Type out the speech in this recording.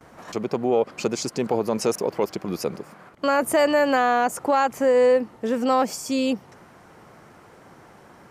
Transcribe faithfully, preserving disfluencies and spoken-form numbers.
Żeby to było przede wszystkim pochodzące od polskich producentów. Na cenę, na skład żywności.